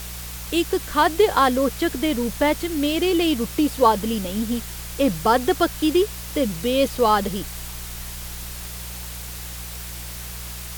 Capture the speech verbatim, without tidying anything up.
इक खाद्य आलोचक दे रूपै च मेरे लेई रुट्टी सोआदली नेईं ही। एह् बद्ध पक्की दी ते बेसोआद ही।